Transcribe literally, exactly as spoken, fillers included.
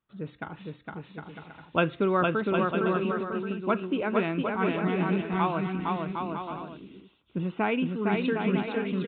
discuss. Discuss. Discuss. Let's go to our Let's first one. What's the evidence on transit policy? The Society for Research and